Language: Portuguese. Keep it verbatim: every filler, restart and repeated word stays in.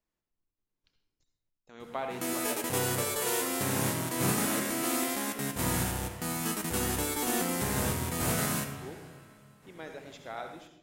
Então eu parei de marcar. E mais arriscados,